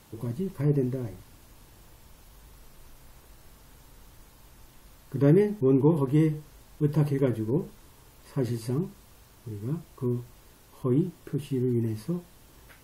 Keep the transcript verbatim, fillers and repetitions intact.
까지 가야 된다. 그 다음에 원고 거기에 의탁해가지고 사실상 우리가 그 허위 표시로 인해서